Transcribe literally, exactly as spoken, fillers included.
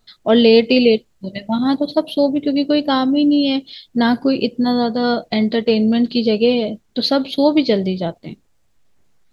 और लेट ही लेट सोए, वहां तो सब सो भी, क्योंकि कोई काम ही नहीं है, ना कोई इतना ज्यादा एंटरटेनमेंट की जगह है, तो सब सो भी जल्दी जाते हैं।